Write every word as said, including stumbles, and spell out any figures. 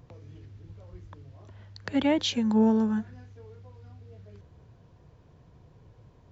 горячие головы